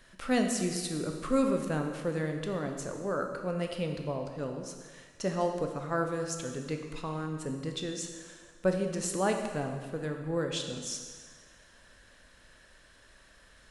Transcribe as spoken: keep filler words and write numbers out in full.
Prince used to approve of them for their endurance at work when they came to Bald Hills to help with the harvest or to dig ponds and ditches, but he disliked them for their boorishness.